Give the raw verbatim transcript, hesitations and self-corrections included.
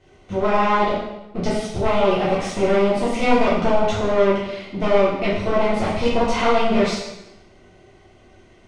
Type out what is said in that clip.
broad display of experiences here that go toward the importance of people telling their